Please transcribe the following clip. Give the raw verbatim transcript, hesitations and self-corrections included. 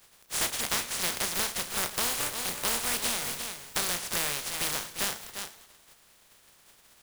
Such an accident is not to occur over and over again unless married to be locked up.